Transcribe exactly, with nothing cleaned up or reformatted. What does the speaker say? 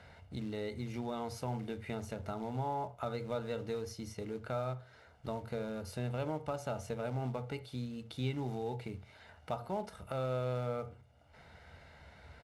Ils, ils jouaient ensemble depuis un certain moment. Avec Valverde aussi, c'est le cas. Donc, euh, ce n'est vraiment pas ça. C'est vraiment Mbappé qui, qui est nouveau. Ok. Par contre, euh,